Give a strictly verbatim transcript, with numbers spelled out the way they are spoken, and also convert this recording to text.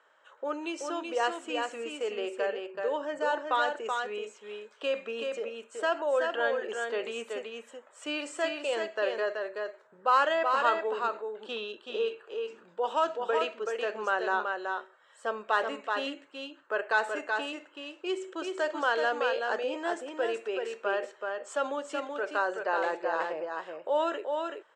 उन्नीस सौ बयासी ईस्वी से लेकर दो हज़ार पाँच ईस्वी के बीच सब ओल्ड रन स्टडीज शीर्षक के अंतर्गत बारह भागों की एक एक बहुत बड़ी पुस्तक माला संपादित की प्रकाशित की। इस पुस्तक माला में अधीनस्थ परिप्रेक्ष्य पर समुचित प्रकाश डाला गया है और